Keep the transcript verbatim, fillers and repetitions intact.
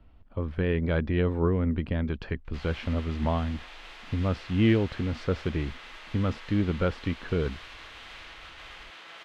A vague idea of ruin began to take possession of his mind. He must yield to necessity. He must do the best he could.